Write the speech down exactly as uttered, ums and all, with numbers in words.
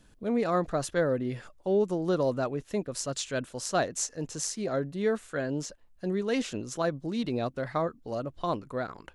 When we are in prosperity, oh, the little that we think of such dreadful sights, and to see our dear friends and relations lie bleeding out their heart blood upon the ground.